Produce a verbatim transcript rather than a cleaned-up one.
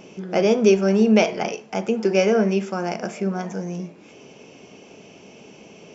but then they've only met like I think together only for like a few months only